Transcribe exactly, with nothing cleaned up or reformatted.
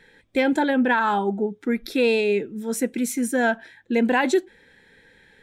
tenta lembrar algo, porque você precisa lembrar de